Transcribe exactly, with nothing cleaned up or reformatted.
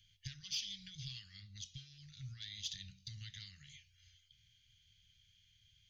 Hiroshi Nohara was born and raised in Omagari.